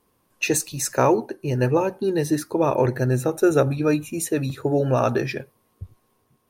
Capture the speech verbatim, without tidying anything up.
Český Skaut je nevládní nezisková organizace zabývající se výchovou mládeže.